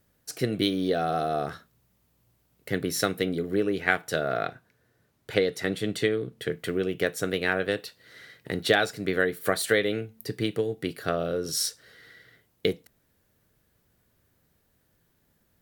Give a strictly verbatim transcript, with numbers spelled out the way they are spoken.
can be uh, can be something you really have to pay attention to, to to really get something out of it. And jazz can be very frustrating to people because it